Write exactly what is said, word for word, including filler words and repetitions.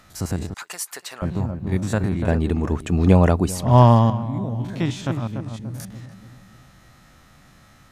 없어서 팟캐스트 채널도 외부자들이란 이름으로 좀 운영을 하고 있습니다. 아, 이거 어떻게 시작하는지.